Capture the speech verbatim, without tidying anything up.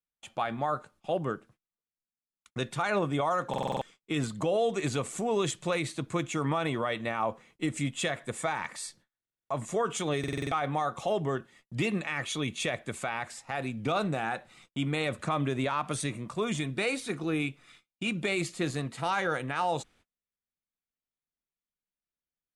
by Mark Hulbert. The title of the article is "Gold is a Foolish Place to Put Your Money Right Now If You Check the Facts." Unfortunately, the guy Mark Hulbert didn't actually check the facts. Had he done that, he may have come to the opposite conclusion. Basically, he based his entire analysis